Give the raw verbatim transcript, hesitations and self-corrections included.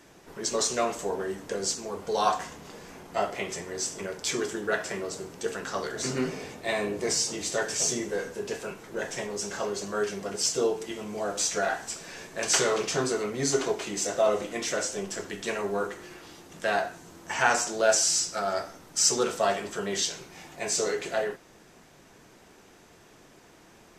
what he's most known for, where he does more block uh, painting, where he's, you know, two or three rectangles with different colors. Mm-hmm. And this, you start to see the, the different rectangles and colors emerging, but it's still even more abstract. And so in terms of a musical piece, I thought it would be interesting to begin a work that has less uh, solidified information. And so it, I